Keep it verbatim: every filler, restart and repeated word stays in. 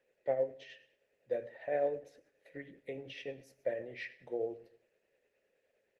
pouch that held three ancient Spanish gold